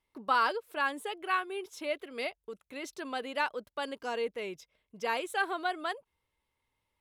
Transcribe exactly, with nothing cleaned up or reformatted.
बाग फ्रांसक ग्रामीण क्षेत्रमे उत्कृष्ट मदिरा उत्पन्न करैत अछि जाहिसँ हमर मन